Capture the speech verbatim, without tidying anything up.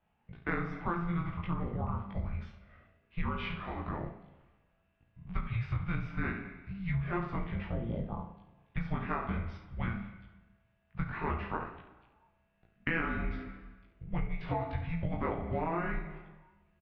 is President of the Fraternal Order of Police, here in Chicago. The piece of this that you have some control over is what happens with the contract. And when we talk to people about why